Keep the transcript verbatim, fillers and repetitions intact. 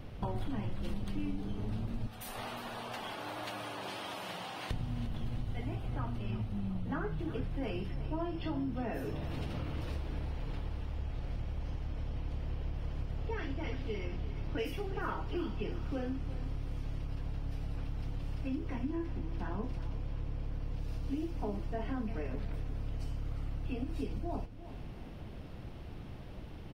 Aufleitung Tschüss. The next stop is Larkin Estate, Huaichong Road. 下一站是葵冲道丽景村。請緊握扶手。Please hold the handrail. 請緊握。